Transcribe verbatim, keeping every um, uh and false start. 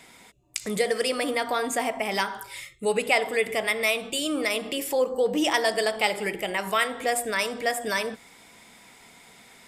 जनवरी महीना कौन सा है पहला, वो भी कैलकुलेट करना है। नाइनटीन नाइन्टी फोर को भी अलग अलग कैलकुलेट करना है। One plus nine plus nine